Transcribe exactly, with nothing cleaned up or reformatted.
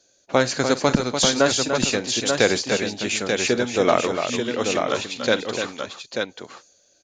Pańska zapłata to trzynaście tysięcy czterysta dziewięćdziesiąt siedem dolarów i osiemnaście centów.